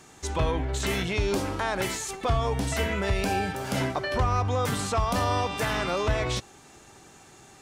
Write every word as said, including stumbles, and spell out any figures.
Spoke to you and it spoke to me. A problem solved, an election